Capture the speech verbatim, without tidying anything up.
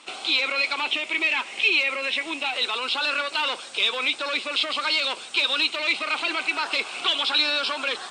Quiebro de Camacho de primera, quiebro de segunda, el balón sale rebotado. Qué bonito lo hizo el Soso Gallego, qué bonito lo hizo Rafael Martín Vázquez. Cómo salió de dos hombres.